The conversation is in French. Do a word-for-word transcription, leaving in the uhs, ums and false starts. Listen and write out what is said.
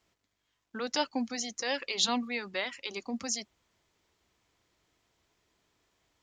L'auteur-compositeur est Jean-Louis Aubert et les compositeurs